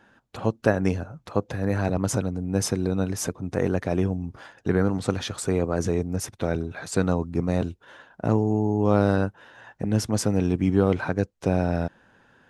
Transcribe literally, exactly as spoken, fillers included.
تحط عينيها تحط عينيها على مثلا الناس اللي انا لسه كنت قايل لك عليهم، اللي بيعملوا مصالح شخصيه بقى، زي الناس بتوع الحسنه والجمال، او آه، الناس مثلا اللي بيبيعوا الحاجات